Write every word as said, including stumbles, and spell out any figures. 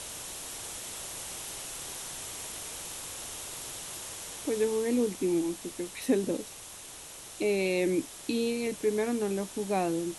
Pues yo jugué el último, que creo que es el dos. Em, y el primero no lo he jugado,